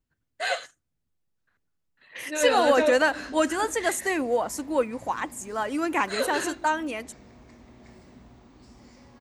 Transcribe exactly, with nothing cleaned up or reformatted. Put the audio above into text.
这个就有的就我觉得，我觉得这个是对我是过于滑稽了，因为感觉像是当年